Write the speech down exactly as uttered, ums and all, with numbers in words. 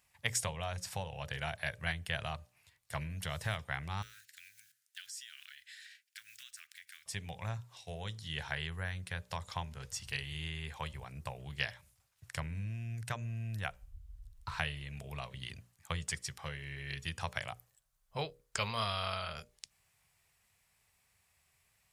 X 度啦 ，follow 我哋啦 at ranket 啦，咁仲有 Telegram 啦。咁有史以來咁多集嘅舊節目咧，可以喺 ranket dot com 度自己可以揾到嘅。咁今日係冇留言，可以直接去啲 topic 啦。好，咁啊。